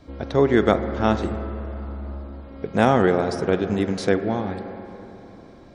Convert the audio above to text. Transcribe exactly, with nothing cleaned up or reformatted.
I told you about the party, but now I realize that I didn't even say why.